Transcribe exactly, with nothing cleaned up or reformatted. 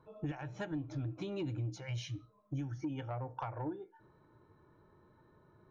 Leɛtab n tmetti ideg nettɛici, yewwet-iyi ɣer uqerruy.